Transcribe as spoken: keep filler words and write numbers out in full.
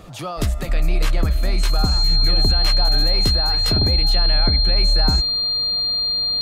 Drugs, think I need to get my face back. New design, I got a lace that. Made in China, I replace that.